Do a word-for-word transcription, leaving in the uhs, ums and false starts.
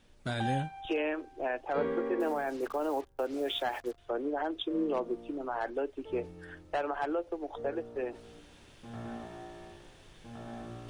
بله که توسط نمایندگان استانی و شهرستانی و همچنین رابطین محلاتی که در محلات مختلف